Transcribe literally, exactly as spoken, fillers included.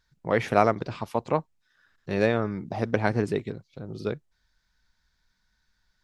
واعيش في العالم بتاعها فتره، يعني دايما بحب الحاجات اللي زي كده، فاهم ازاي؟